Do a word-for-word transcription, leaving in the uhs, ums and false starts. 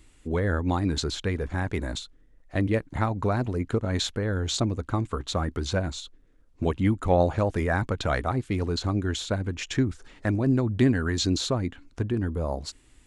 Where mine is a state of happiness, and yet how gladly could I spare some of the comforts I possess. What you call healthy appetite I feel is hunger's savage tooth, and when no dinner is in sight, the dinner bells